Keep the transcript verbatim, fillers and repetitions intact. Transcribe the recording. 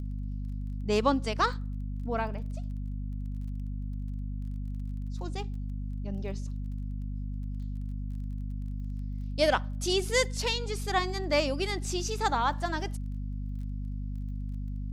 네 번째가 뭐라 그랬지? 소재, 연결성. 얘들아, these changes라 했는데 여기는 지시사 나왔잖아, 그치?